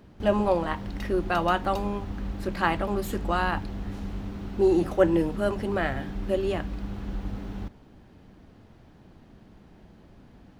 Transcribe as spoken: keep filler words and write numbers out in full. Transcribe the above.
เริ่มงงละคือแปลว่าต้องสุดท้ายต้องรู้สึกว่ามีอีกคนหนึ่งเพิ่มขึ้นมาเพื่อเรียก